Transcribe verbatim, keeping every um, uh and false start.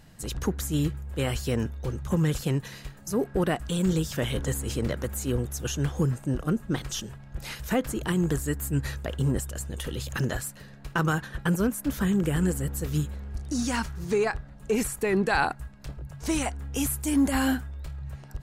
Sich Pupsi, Bärchen und Pummelchen. So oder ähnlich verhält es sich in der Beziehung zwischen Hunden und Menschen. Falls sie einen besitzen, bei ihnen ist das natürlich anders. Aber ansonsten fallen gerne Sätze wie: Ja, wer ist denn da? Wer ist denn da?